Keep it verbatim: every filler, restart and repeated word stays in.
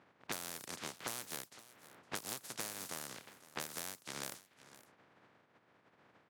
dive into a project that looks at that environment, that vacuum, that